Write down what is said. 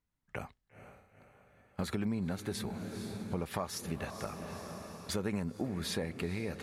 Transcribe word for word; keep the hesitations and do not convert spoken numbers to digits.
Han skulle minnas det så, hålla fast vid detta, så att ingen osäkerhet